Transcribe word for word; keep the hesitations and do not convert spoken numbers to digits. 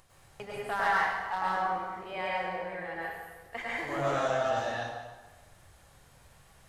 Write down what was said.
He just thought, um, yeah, we're nuts.